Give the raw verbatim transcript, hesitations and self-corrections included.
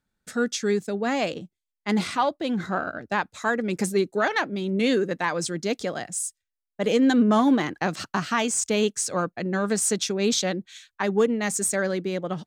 her truth away and helping her, that part of me, because the grown-up me knew that that was ridiculous. But in the moment of a high stakes or a nervous situation, I wouldn't necessarily be able to